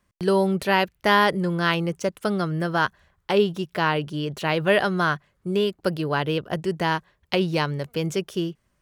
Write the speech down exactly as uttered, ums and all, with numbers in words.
ꯂꯣꯡ ꯗ꯭ꯔꯥꯏꯕꯇ ꯅꯨꯡꯉꯥꯏꯅ ꯆꯠꯄ ꯉꯝꯅꯕ ꯑꯩꯒꯤ ꯀꯥꯔꯒꯤ ꯗ꯭ꯔꯥꯏꯚꯔ ꯑꯃ ꯅꯦꯛꯄꯒꯤ ꯋꯥꯔꯦꯞ ꯑꯗꯨꯗ ꯑꯩ ꯌꯥꯝꯅ ꯄꯦꯟꯖꯈꯤ꯫